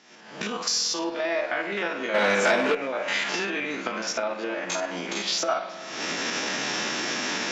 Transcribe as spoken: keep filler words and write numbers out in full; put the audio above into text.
It looks so bad. I really have to be honest. I don't know why. This is really for nostalgia and money, which sucks.